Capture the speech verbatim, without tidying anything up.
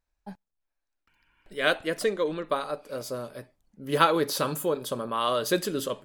Jeg, jeg tænker umiddelbart, altså, at vi har jo et samfund, som er meget selvtillidsopbygget.